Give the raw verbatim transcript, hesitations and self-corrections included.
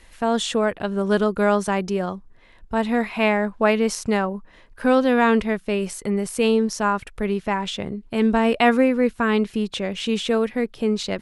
fell short of the little girl's ideal, but her hair, white as snow, curled around her face in the same soft, pretty fashion, and by every refined feature she showed her kinship